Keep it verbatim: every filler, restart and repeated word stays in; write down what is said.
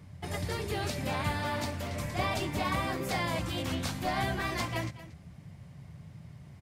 Petunjuknya dari jam segini kemana?